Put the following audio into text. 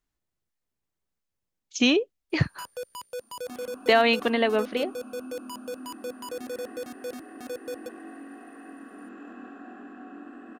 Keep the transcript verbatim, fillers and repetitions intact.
¿Sí? ¿Te va bien con el agua fría?